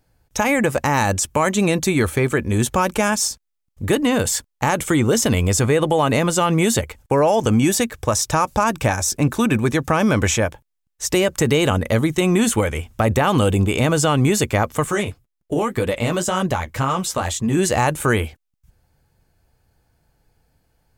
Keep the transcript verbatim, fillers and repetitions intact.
Tired of ads barging into your favorite news podcasts? Good news. Ad-free listening is available on Amazon Music for all the music plus top podcasts included with your Prime membership. Stay up to date on everything newsworthy by downloading the Amazon Music app for free or go to amazon.com slash news ad free.